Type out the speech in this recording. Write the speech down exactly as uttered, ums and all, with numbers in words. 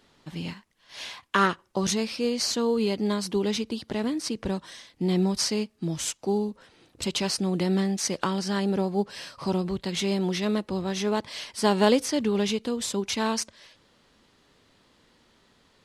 A ořechy jsou jedna z důležitých prevencí pro nemoci mozku, předčasnou demenci, Alzheimerovu chorobu, takže je můžeme považovat za velice důležitou součást